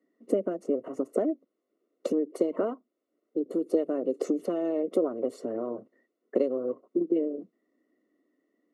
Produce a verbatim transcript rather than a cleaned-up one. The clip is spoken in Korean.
째가 지금 다섯 살, 둘째가 이 둘째가 이제 두 살 좀 안 됐어요. 그리고 이제